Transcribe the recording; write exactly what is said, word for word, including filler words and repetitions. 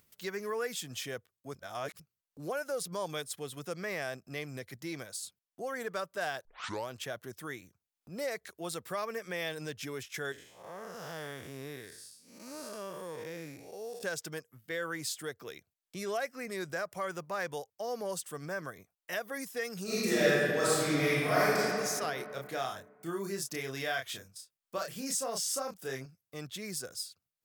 life-giving relationship with God. One of those moments was with a man named Nicodemus. We'll read about that in John chapter three. Nick was a prominent man in the Jewish church. Testament very strictly. He likely knew that part of the Bible almost from memory. Everything he did was to be made right in the sight of God through his daily actions. But he saw something in Jesus.